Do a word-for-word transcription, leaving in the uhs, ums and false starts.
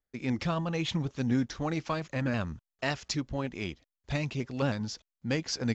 The in combination with the new twenty-five millimeter f two point eight pancake lens makes an